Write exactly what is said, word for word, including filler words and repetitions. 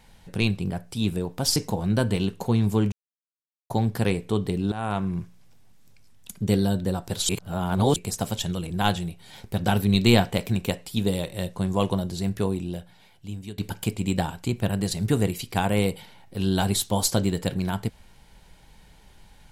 printing attive o a seconda del coinvolgimento concreto della, della, della persona che sta facendo le indagini. Per darvi un'idea, tecniche attive eh, coinvolgono ad esempio il, l'invio di pacchetti di dati per ad esempio verificare la risposta di determinate